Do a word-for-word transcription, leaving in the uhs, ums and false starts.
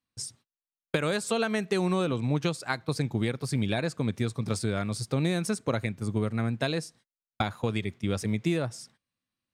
Pero es solamente uno de los muchos actos encubiertos similares cometidos contra ciudadanos estadounidenses por agentes gubernamentales bajo directivas emitidas.